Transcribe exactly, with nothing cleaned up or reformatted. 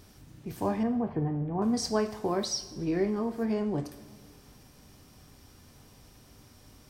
Before him was an enormous white horse, rearing over him with